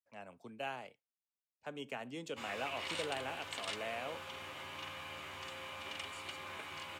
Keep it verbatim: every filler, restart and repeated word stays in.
งานของคุณได้ถ้ามีการยื่นจดหมายลาออกที่เป็นลายลักษณ์อักษรแล้ว